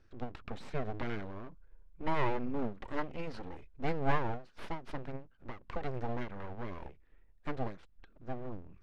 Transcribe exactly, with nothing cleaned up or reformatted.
to pursue the dialogue. Marion moved uneasily. Then Rawls said something about putting the letter away, and left the room.